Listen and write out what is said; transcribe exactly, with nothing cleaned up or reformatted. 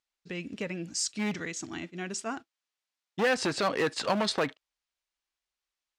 be getting skewed recently. Have you noticed that? Yes, it's it's almost like